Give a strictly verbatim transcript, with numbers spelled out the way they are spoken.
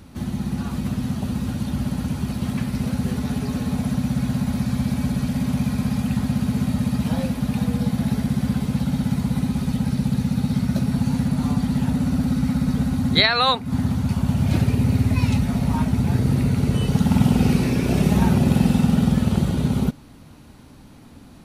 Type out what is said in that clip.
Yeah luôn.